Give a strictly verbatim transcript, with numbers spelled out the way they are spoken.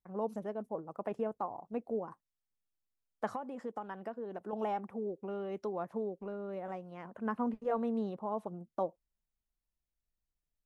างร่มใส่เสื้อกันฝนแล้วก็ไปเที่ยวต่อไม่กลัวแต่ข้อดีคือตอนนั้นก็คือแบบโรงแรมถูกเลยตั๋วถูกเลยอะไรเงี้ยนักท่องเที่ยวไม่มีเพราะว่าฝนตก